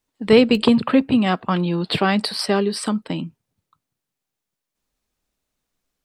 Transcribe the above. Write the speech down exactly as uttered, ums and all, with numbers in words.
They begin creeping up on you trying to sell you something.